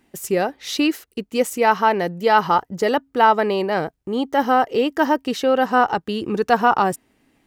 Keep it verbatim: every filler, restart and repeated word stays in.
अस्य शीफ् इत्यस्याः नद्याः जलप्लावनेन नीतः एकः किशोरः अपि मृतः आसीत्।